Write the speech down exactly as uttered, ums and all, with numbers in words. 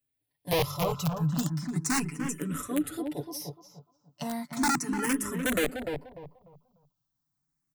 Een grote publiek betekent een grotere pot. Er klinkt een luid gebonk.